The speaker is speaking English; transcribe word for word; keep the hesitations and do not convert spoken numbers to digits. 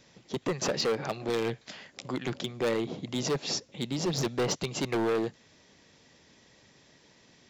Keaton such a humble, good looking guy. He deserves he deserves the best things in the world.